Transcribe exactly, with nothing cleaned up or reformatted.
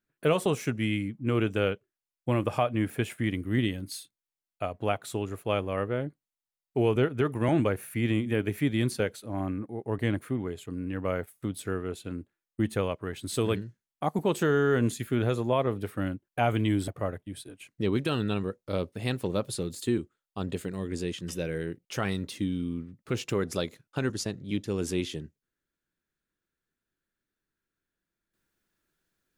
It also should be noted that one of the hot new fish feed ingredients, uh, black soldier fly larvae, well, they're they're grown by feeding. They, they feed the insects on o- organic food waste from nearby food service and retail operations. So, like mm-hmm. aquaculture and seafood has a lot of different avenues of product usage. Yeah, we've done a number, uh, a handful of episodes too on different organizations that are trying to push towards like one hundred percent utilization.